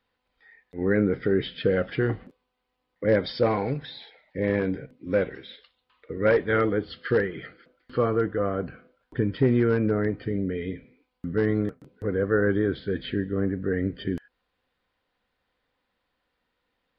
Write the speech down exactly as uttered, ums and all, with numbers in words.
We're in the first chapter. We have songs and letters. But right now, let's pray. Father God, continue anointing me. Bring whatever it is that you're going to bring to